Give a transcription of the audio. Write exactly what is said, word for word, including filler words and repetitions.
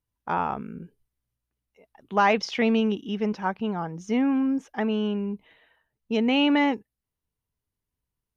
um, live streaming, even talking on Zooms. I mean, you name it,